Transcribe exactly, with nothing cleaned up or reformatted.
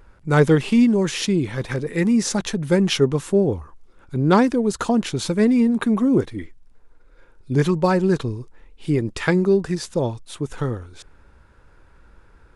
Neither he nor she had had any such adventure before, and neither was conscious of any incongruity. Little by little he entangled his thoughts with hers.